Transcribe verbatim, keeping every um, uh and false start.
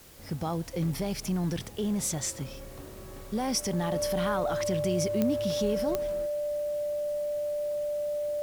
gebouwd in vijftienhonderdeenenzestig. Luister naar het verhaal achter deze unieke gevel